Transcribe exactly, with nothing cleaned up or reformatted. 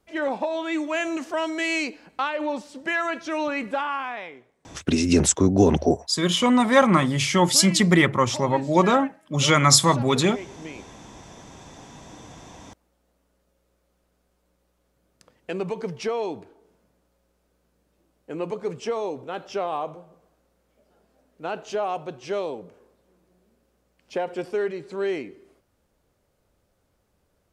your holy wind from me, I will spiritually die. В президентскую гонку. Совершенно верно. Еще в сентябре прошлого года, уже на свободе, In the book of Job, in the book of Job, not Job, not Job, but Job, chapter thirty-three.